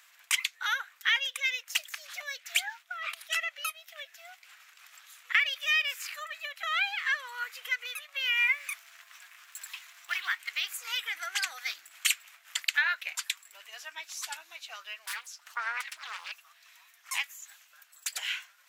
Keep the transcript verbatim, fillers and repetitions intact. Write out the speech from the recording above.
Oh, Audie got a Tootsie toy too? Audie got a baby toy too? Audie got a Scooby-Doo toy? Oh, she got Baby Bear. What do you want, the big snake or the little thing? Okay, well those are my some of my children. One's Clyde. That's